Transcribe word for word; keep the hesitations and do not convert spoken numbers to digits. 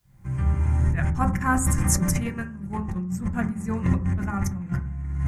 Der Podcast zu Themen rund um Supervision und Beratung.